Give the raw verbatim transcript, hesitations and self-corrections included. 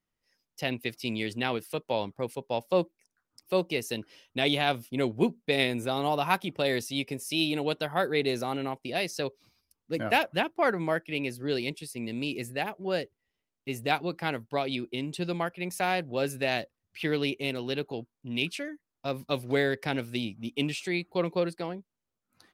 ten, fifteen years now with football and Pro Football Fo- Focus. And now you have, you know, Whoop bands on all the hockey players. So you can see, you know, what their heart rate is on and off the ice. So like yeah. that, that part of marketing is really interesting to me. Is that what, is that what kind of brought you into the marketing side? Was that purely analytical nature of, of where kind of the, the industry, quote unquote, is going?